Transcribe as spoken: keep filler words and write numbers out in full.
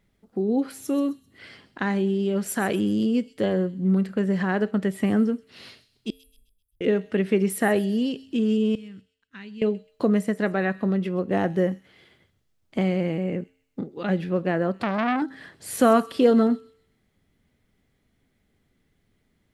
curso, aí eu saí, tá muita coisa errada acontecendo, e eu preferi sair e aí eu comecei a trabalhar como advogada, é, advogada autônoma, só que eu não